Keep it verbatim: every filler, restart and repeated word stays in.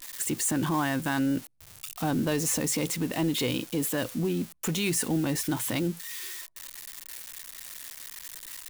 sixty percent higher than um, those associated with energy is that we produce almost nothing.